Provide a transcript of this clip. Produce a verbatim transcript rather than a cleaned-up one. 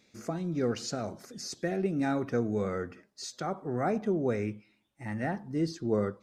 Find yourself spelling out a word, stop right away and add this word